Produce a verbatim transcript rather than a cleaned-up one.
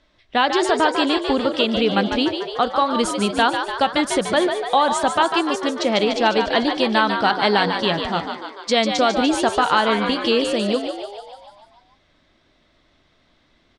राज्यसभा के लिए पूर्व केंद्रीय मंत्री और कांग्रेस नेता कपिल सिब्बल और सपा के मुस्लिम चेहरे जावेद अली के नाम का ऐलान किया था। जयंत चौधरी सपा आरएलडी के संयुक्त